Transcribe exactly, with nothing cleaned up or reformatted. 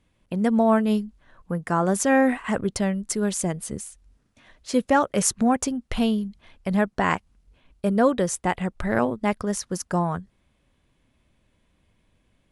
In the morning, when Gulizar had returned to her senses, she felt a smarting pain in her back and noticed that her pearl necklace was gone.